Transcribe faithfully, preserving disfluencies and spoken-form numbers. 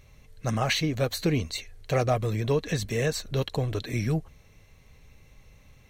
на нашій веб-сторінці дабл ю дабл ю дабл ю крапка ес бі ес крапка ком крапка ей ю